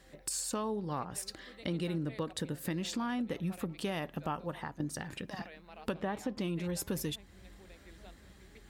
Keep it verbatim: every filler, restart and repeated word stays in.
so lost in getting the book to the finish line that you forget about what happens after that. But that's a dangerous position.